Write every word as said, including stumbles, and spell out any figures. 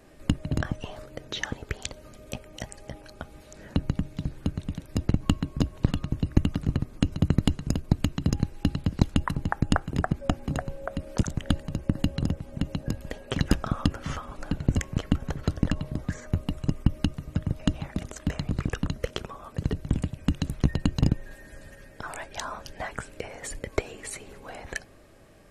I am Johnny Bean. A S M R. Thank you for all the follows. Thank you for the follows. Your hair, it's very beautiful. Thank you, Mohammed. Alright, y'all. Next is Daisy with